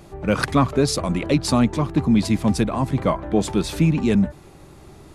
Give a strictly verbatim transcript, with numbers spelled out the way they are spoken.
Rig klagtes aan die Uitsaai Klagtekommissie van Suid-Afrika, posbus vier een